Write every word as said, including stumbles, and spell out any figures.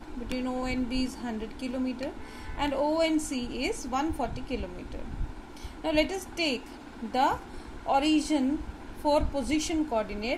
between O and B is one hundred kilometer, and O and C is one hundred forty kilometer. Now let us take the origin for position coordinate